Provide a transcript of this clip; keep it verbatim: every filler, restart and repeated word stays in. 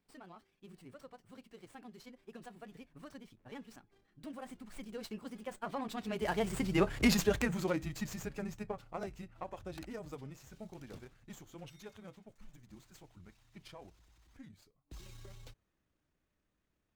ce manoir et vous tuez votre pote, vous récupérez cinquante de shield et comme ça vous validerez votre défi. Rien de plus simple. Donc voilà, c'est tout pour cette vidéo. Je fais une grosse dédicace à Valentin qui m'a aidé à réaliser cette vidéo. Et j'espère qu'elle vous aura été utile. Si c'est le cas, n'hésitez pas à liker, à partager et à vous abonner si c'est pas encore déjà fait. Et sur ce, moi je vous dis à très bientôt pour plus de vidéos. C'était soit cool mec et ciao. Peace.